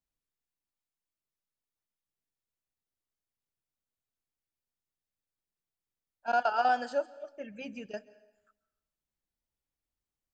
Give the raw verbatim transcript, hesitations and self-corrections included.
اه اه، انا شفت شفت الفيديو ده.